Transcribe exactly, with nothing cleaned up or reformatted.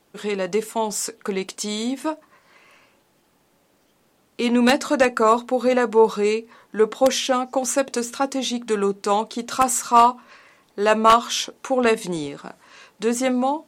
la défense collective et nous mettre d'accord pour élaborer le prochain concept stratégique de l'OTAN qui tracera la marche pour l'avenir. Deuxièmement,